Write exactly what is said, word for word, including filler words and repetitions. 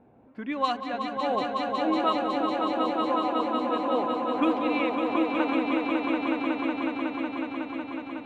두려워하지 않고 엉망진창으로 그 길이